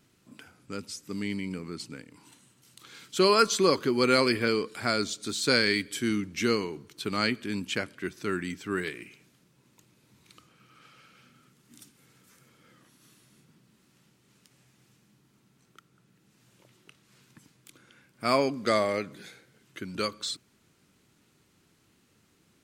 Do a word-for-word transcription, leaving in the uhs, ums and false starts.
That's the meaning of his name. So let's look at what Elihu has to say to Job tonight in chapter thirty-three. How God conducts